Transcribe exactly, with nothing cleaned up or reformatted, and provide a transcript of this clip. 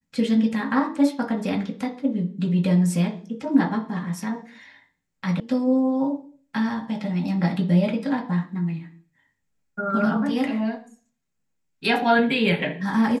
Jurusan kita A, terus pekerjaan kita tuh di di bidang Z, itu nggak apa-apa, asal ada tuh uh, apa itu namanya, yang nggak dibayar itu apa namanya? Eh, apa Volunteer. ya? Ya volunteer. Ah, ah,